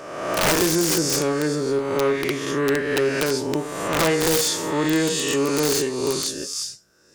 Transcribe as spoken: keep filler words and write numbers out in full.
This is the service of the world included in this bookbinders, folios, jewelers and wholesale.